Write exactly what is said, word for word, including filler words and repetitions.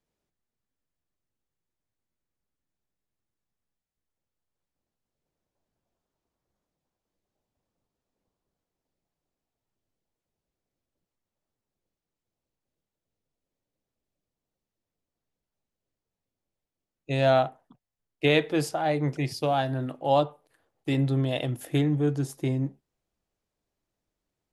Ja, gäbe es eigentlich so einen Ort, den du mir empfehlen würdest, den